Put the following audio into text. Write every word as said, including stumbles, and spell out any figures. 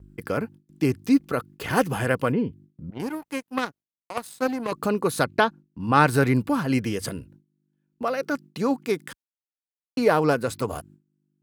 Baker त्यति प्रख्यात भएर पनि मेरो केकमा असली मक्खनको सट्टा मार्जरिन पो हालिदिएछन्। मलाई त त्यो केक खानै आउला जस्तो भयो।